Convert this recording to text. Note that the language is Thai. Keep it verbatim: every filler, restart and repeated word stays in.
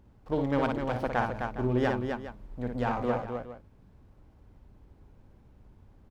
พรุ่งนี้วันวันสกาดรู้หรือยังหยุดยาวด้วย